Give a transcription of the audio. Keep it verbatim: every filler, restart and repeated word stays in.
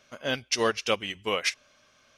and George W. Bush.